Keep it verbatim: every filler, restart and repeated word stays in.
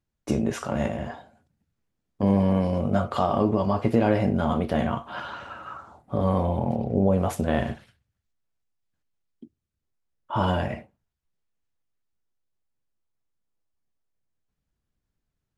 ていうんですかね。うーん、なんか、うわ、負けてられへんな、みたいな、うーん、思いますね。はい。